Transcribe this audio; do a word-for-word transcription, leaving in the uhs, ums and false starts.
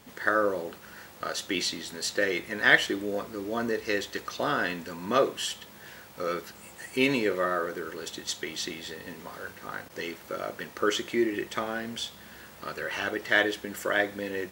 imperiled uh, species in the state, and actually one, the one that has declined the most of any of our other listed species in, in modern time. They've uh, been persecuted at times, uh, their habitat has been fragmented,